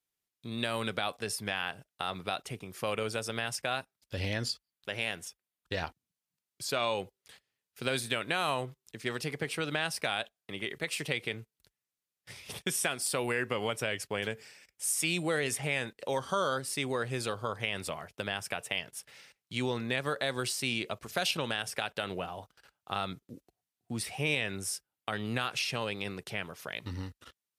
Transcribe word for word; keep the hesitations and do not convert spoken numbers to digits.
known about this, Matt, um, about taking photos as a mascot? The hands? The hands. Yeah. So for those who don't know, if you ever take a picture of the mascot and you get your picture taken, this sounds so weird, but once I explain it, see where his hand or her, see where his or her hands are, the mascot's hands. You will never, ever see a professional mascot done well, um, whose hands are not showing in the camera frame. Mm-hmm.